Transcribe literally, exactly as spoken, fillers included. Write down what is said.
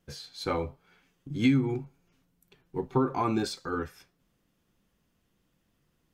this. So you were put on this earth